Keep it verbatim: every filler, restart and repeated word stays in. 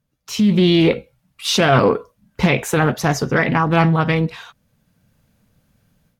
T V show picks that I'm obsessed with right now that I'm loving.